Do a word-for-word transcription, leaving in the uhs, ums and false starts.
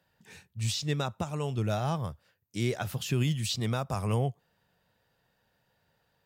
du cinéma parlant de l'art et a fortiori du cinéma parlant